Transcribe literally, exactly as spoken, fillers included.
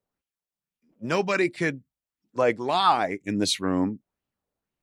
nobody could like lie in this room